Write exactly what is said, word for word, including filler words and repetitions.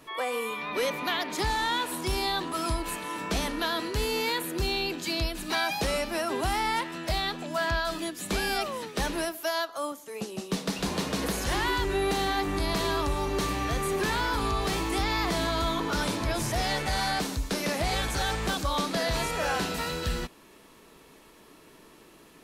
Wait. With my Justin boots and my Miss Me jeans, my favorite Wet n Wild lipstick, number five oh three. It's time right now, let's throw it down. All you girls stand up, put your hands up, come on, let's rock.